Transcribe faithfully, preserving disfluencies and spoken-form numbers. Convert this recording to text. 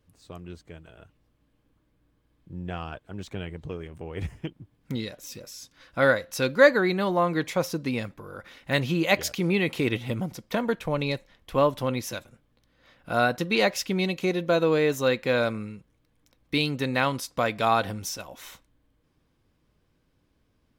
So I'm just gonna not. I'm just gonna completely avoid it. Yes, yes. All right. So Gregory no longer trusted the emperor, and he excommunicated yes. him on September twentieth, twelve twenty-seven. Uh, to be excommunicated, by the way, is like um, being denounced by God himself.